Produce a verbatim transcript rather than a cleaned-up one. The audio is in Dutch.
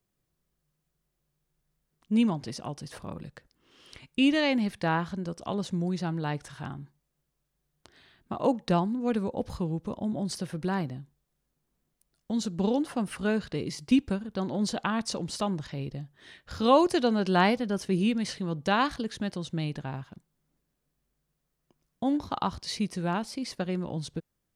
Niemand is altijd vrolijk. Iedereen heeft dagen dat alles moeizaam lijkt te gaan. Maar ook dan worden we opgeroepen om ons te verblijden. Onze bron van vreugde is dieper dan onze aardse omstandigheden, groter dan het lijden dat we hier misschien wel dagelijks met ons meedragen. Ongeacht de situaties waarin we ons bevinden,